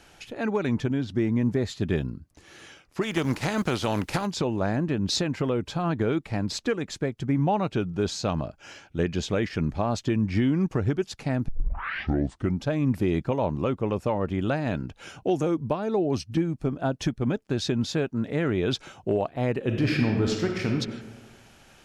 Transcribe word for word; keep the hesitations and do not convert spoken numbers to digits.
and Wellington is being invested in. Freedom campers on council land in central Otago can still expect to be monitored this summer. Legislation passed in June prohibits camping self-contained vehicle on local authority land, although bylaws do perm- uh, to permit this in certain areas or add additional restrictions.